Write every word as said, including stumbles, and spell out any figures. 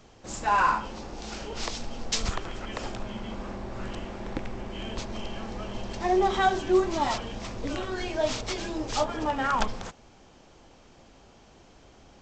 Stop. I don't know how it's doing that. It's literally like fizzing up in my mouth.